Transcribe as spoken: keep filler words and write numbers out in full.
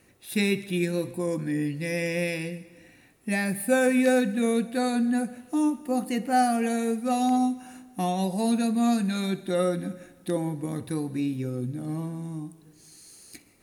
s'étire comme une haie. La feuille d'automne, emportée par le vent, en ronde monotone, tombe en tourbillonnant.